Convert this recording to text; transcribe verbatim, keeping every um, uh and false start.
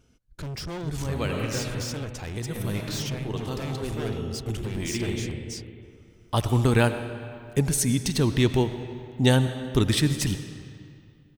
Controlled വഴികൾ facilitate പുറത്താക്കുന്നതിൽ പേടിയായി. അതുകൊണ്ട് ഒരാൾ എന്റെ സീറ്റ് ചവിട്ടിയപ്പോൾ ഞാൻ പ്രതിഷേധിച്ചില്ല.